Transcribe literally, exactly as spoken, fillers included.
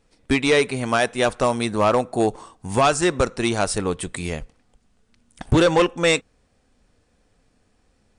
PTI के हिमायत याफ्ता उम्मीदवारों को वाज़ेह बरतरी हासिल हो चुकी है। पूरे मुल्क में